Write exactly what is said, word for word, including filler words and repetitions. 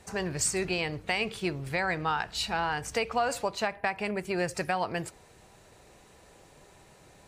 Vousoughian, thank you very much. Uh, stay close. We'll check back in with you as developments